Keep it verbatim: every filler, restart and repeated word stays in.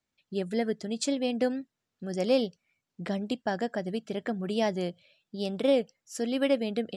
எவ்வளவு துணிச்சல் வேண்டும்? முதலில் கண்டிப்பாக கதவை திறக்க முடியாது என்று சொல்லிவிட வேண்டும்